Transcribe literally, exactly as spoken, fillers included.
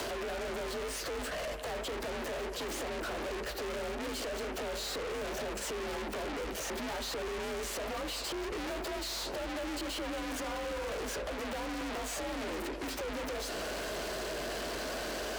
registów, takie pętelki są kody, które myślę, że też refleksują pobyt w naszej miejscowości. No też to będzie się wiązało z oddaniem basenów i wtedy też